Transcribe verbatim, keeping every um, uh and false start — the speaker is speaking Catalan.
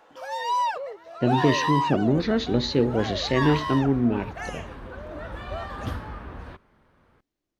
També són famoses les seues escenes de Montmartre.